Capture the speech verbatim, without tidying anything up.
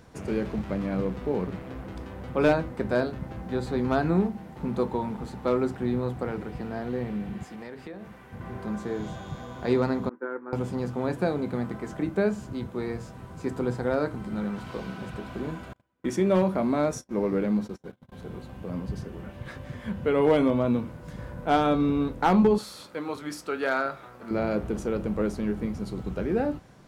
Estoy acompañado por... Hola, ¿qué tal? Yo soy Manu, junto con José Pablo escribimos para el regional en Sinergia, entonces ahí van a encontrar más reseñas como esta, únicamente que escritas, y pues si esto les agrada, continuaremos con este experimento. Y si no, jamás lo volveremos a hacer, se los podemos asegurar. Pero bueno, Manu, um, ambos hemos visto ya la tercera temporada de Stranger Things en su totalidad.